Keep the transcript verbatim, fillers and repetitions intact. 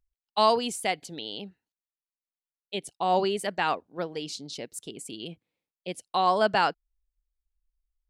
always said to me, it's always about relationships, Casey. It's all about